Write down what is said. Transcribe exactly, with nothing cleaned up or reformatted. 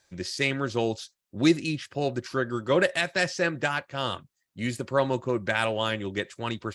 the same results with each pull of the trigger. Go to F S M dot com. Use the promo code BATTLELINE. You'll get twenty percent